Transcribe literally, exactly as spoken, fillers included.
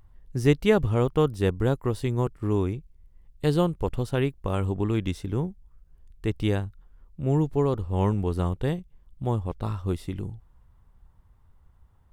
যেতিয়া ভাৰতত জেব্ৰা ক্ৰছিঙত ৰৈ এজন পথচাৰীক পাৰ হ'বলৈ দিছিলোঁ তেতিয়া মোৰ ওপৰত হৰ্ণ বজাওঁতে মই হতাশ হৈছিলোঁ।